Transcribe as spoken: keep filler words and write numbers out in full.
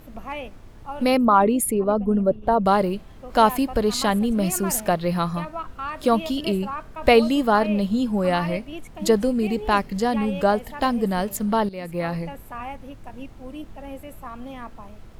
ਮੈਂ ਮਾੜੀ ਸੇਵਾ ਗੁਣਵੱਤਾ ਬਾਰੇ ਕਾਫ਼ੀ ਪਰੇਸ਼ਾਨੀ ਮਹਿਸੂਸ ਕਰ ਰਿਹਾ ਹਾਂ ਕਿਉਂਕਿ ਇਹ ਪਹਿਲੀ ਵਾਰ ਨਹੀਂ ਹੋਇਆ ਹੈ ਜਦੋਂ ਮੇਰੇ ਪੈਕੇਜਾਂ ਨੂੰ ਗਲਤ ਢੰਗ ਨਾਲ ਸੰਭਾਲਿਆ ਗਿਆ ਹੈ।